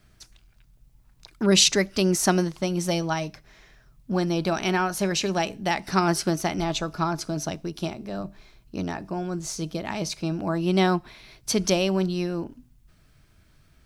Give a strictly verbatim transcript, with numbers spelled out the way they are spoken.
restricting some of the things they like when they don't. And I don't say restrict like that consequence, that natural consequence, like we can't go, you're not going with us to get ice cream. Or, you know, today when you